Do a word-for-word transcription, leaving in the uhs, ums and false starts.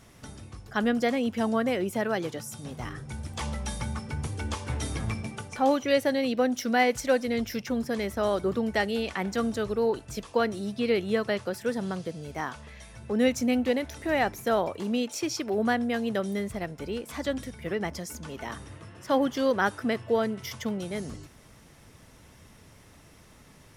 감염자는 이 병원의 의사로 알려졌습니다. 서호주에서는 이번 주말 치러지는 주총선에서 노동당이 안정적으로 집권 이 기를 이어갈 것으로 전망됩니다. 오늘 진행되는 투표에 앞서 이미 칠십오만 명이 넘는 사람들이 사전투표를 마쳤습니다. 서호주 마크 맥고원 주총리는